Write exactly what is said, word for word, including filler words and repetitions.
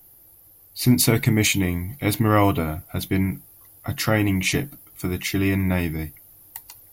Since her commissioning, "Esmeralda" has been a training ship for the Chilean Navy.